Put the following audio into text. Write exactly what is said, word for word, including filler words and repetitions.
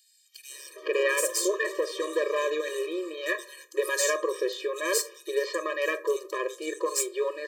crear una estación de radio en línea de manera profesional y de esa manera compartir con millones